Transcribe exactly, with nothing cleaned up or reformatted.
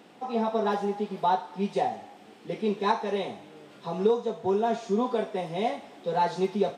यहाँ पर राजनीति की बात की जाए, लेकिन क्या करें, हम लोग जब बोलना शुरू करते हैं तो राजनीति